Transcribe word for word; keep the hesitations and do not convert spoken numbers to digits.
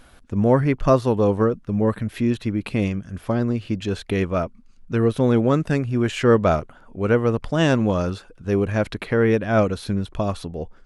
The more he puzzled over it, the more confused he became, and finally he just gave up. There was only one thing he was sure about. Whatever the plan was, they would have to carry it out as soon as possible.